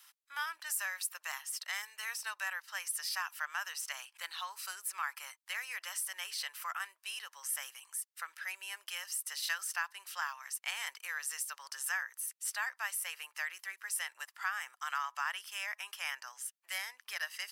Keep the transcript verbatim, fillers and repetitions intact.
Mom deserves the best, and there's no better place to shop for Mother's Day than Whole Foods Market. They're your destination for unbeatable savings. From premium gifts to show-stopping flowers and irresistible desserts. Start by saving thirty-three percent with Prime on all body care and candles. Then get a fifty